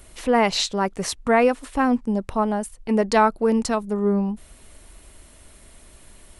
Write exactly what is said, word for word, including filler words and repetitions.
flashed like the spray of a fountain upon us in the dark winter of the room.